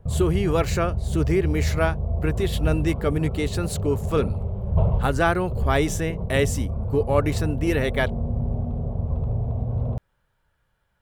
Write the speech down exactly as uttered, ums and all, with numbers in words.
सोही वर्ष सुधीर मिश्रा प्रितिश नन्दी कम्युनिकेसन्सको फिल्म हजारों ख्वाइसे ऐसीको अडिसन दिइरहेका